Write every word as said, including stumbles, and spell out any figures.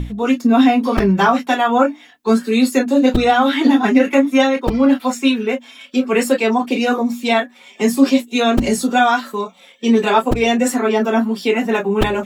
Boric nos ha encomendado esta labor, construir centros de cuidados en la mayor cantidad de comunas posible, y es por eso que hemos querido confiar en su gestión, en su trabajo y en el trabajo que vienen desarrollando las mujeres de la comuna de Los